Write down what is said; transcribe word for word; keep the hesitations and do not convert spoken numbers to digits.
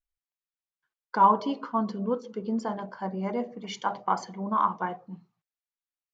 Gaudí konnte nur zu Beginn seiner Karriere für die Stadt Barcelona arbeiten.